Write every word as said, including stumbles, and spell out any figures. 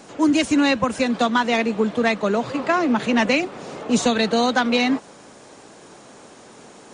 un diecinueve por ciento más de agricultura ecológica, imagínate, y sobre todo también